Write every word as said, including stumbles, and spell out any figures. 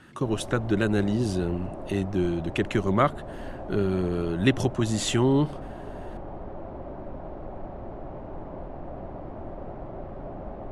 Encore au stade de l'analyse et de, de quelques remarques, euh, les propositions...